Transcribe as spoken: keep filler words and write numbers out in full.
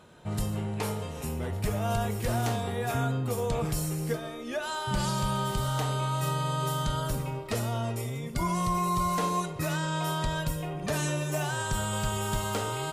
Bagaikan aku kehilangan kalimu.